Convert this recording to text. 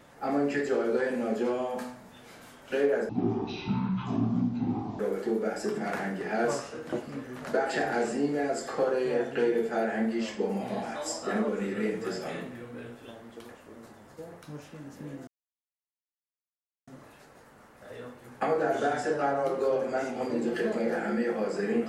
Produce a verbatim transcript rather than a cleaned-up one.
اما اینکه جایگاه ناجا غیر از رابطه و بحث فرهنگی هست، بخش عظیم از کار غیر فرهنگیش با ما هست، یعنی با نیروی انتظامی. اما در بحث قرارگاه من میخوام اینجا خدمت همه حاضرین